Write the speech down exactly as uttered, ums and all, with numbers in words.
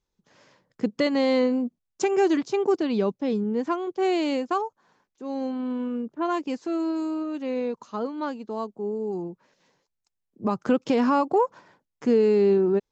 그때는 챙겨줄 친구들이 옆에 있는 상태에서 좀 편하게 술을 과음하기도 하고 막 그렇게 하고 그 왜